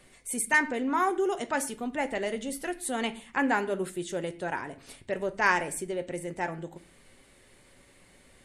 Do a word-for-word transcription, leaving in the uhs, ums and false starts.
Si stampa il modulo e poi si completa la registrazione andando all'ufficio elettorale. Per votare si deve presentare un documento